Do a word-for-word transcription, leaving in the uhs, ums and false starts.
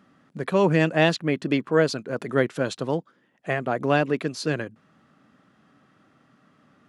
The Kohen asked me to be present at the great festival, and I gladly consented.